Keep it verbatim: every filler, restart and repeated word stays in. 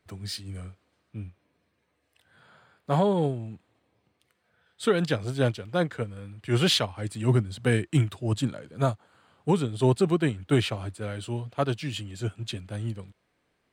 东西呢？嗯，然后虽然讲是这样讲，但可能比如说小孩子有可能是被硬拖进来的。那我只能说，这部电影对小孩子来说，它的剧情也是很简单易懂。